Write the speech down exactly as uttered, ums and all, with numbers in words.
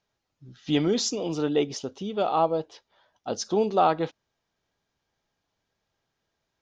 Wir müssen unsere legislative Arbeit als Grundlage